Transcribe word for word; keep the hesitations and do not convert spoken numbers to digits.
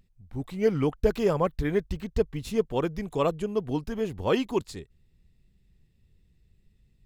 বুকিংয়ের লোকটাকে আমার ট্রেনের টিকিটটা পিছিয়ে পরের দিন করার জন্য বলতে বেশ ভয়ই করছে।